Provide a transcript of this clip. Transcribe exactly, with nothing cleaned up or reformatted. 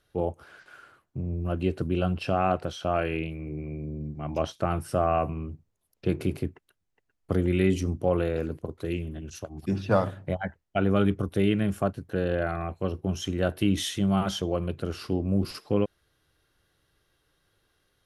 una dieta bilanciata, sai, mm, abbastanza mm, che, che- che privilegi un po' le, le proteine, insomma. Sì, chiaro. E anche a livello di proteine, infatti, te- è una cosa consigliatissima se vuoi mettere su muscolo.